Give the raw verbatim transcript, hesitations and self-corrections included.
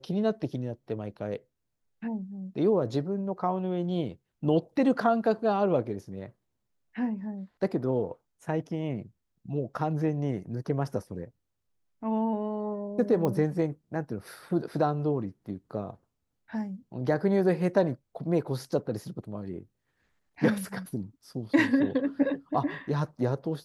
気になって気になって毎回。はいはい。で、要は自分の顔の上に乗ってる感覚があるわけですね。はいはい。だけど、最近、もう完全に抜けました、それ。おでてもー。全然、なんていうの、ふ、普段通りっていうか、はい。逆に言うと下手にこ目こすっちゃったりすることもあり、気がはいはい。つかずに。そうそうそう。あ、や、やっと押し